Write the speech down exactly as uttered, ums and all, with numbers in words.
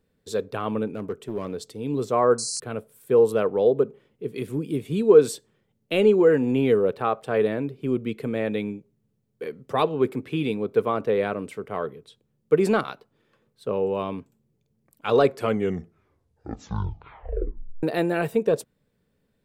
is a dominant number two on this team. Lazard kind of fills that role, but if if we, if he was anywhere near a top tight end, he would be commanding, probably competing with Davante Adams for targets. But he's not. So um, I like Tonyan. And, and I think that's